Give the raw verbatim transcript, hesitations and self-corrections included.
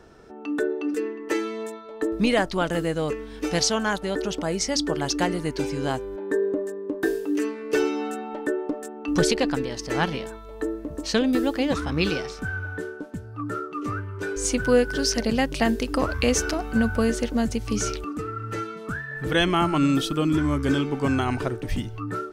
Mira a tu alrededor, personas de otros países por las calles de tu ciudad. Pues sí que ha cambiado este barrio. Solo en mi bloque hay dos familias. Si pude cruzar el Atlántico, esto no puede ser más difícil. Vraiment, man su doon li ma gënal bëggoon naa am xaritu fii.